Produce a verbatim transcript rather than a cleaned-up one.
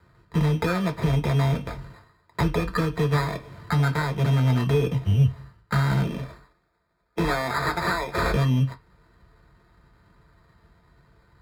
You know, during the pandemic, I did go through that, oh my God, what am I going to do? Mm-hmm. Um, you know, I have a house, and